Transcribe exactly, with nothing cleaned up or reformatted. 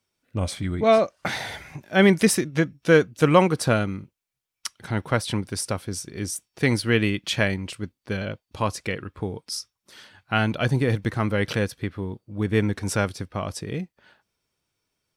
last few weeks? Well, I mean, this the the, the longer term kind of question with this stuff is is things really changed with the Partygate reports. And I think it had become very clear to people within the Conservative Party